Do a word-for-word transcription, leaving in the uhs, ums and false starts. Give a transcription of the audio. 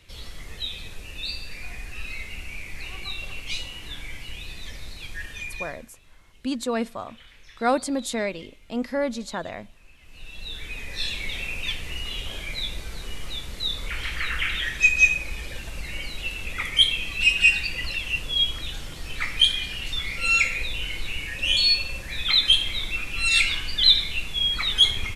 Words. Be joyful. Grow to maturity. Encourage each other.